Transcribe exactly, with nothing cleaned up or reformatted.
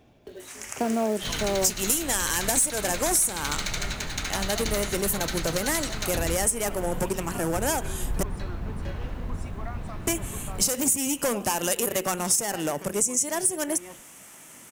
Stanno orso. Chiquilina, anda a hacer otra cosa. Andate a tener el teléfono a punto penal, que en realidad sería como un poquito más resguardado. Yo decidí contarlo y reconocerlo, porque sincerarse con esto